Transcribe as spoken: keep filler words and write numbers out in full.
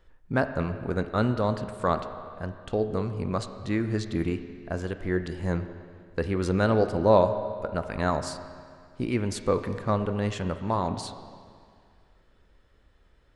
met them with an undaunted front, and told them he must do his duty as it appeared to him, that he was amenable to law, but nothing else. He even spoke in condemnation of mobs.